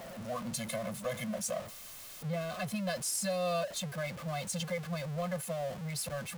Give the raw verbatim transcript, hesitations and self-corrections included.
important to kind of recognize that. Yeah, I think that's such a great point, such a great point. Wonderful research,